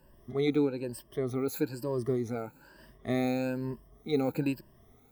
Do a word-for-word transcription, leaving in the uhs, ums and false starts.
when you do it against players who are as fit as those guys are, um, you know, it can lead